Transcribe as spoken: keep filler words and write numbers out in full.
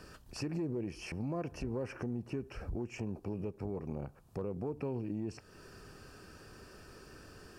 Сергей Борисович, в марте ваш комитет очень плодотворно поработал. И если